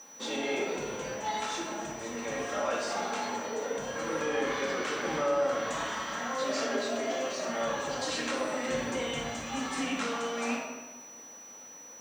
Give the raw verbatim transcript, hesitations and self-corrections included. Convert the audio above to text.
이렇게 나와 있어요. 팬분들께서 조금만 질서를 지켜주셨으면 지치실 것 같은데